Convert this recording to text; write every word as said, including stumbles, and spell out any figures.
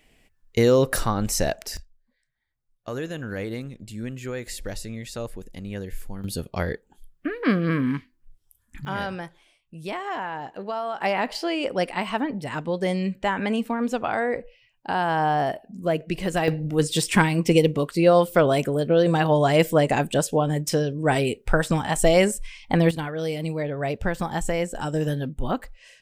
Ill concept. Other than writing, do you enjoy expressing yourself with any other forms of art? Hmm. Yeah. Um. Yeah. Well, I actually like. I haven't dabbled in that many forms of art. Uh, like because I was just trying to get a book deal for like literally my whole life. Like I've just wanted to write personal essays, and there's not really anywhere to write personal essays other than a book.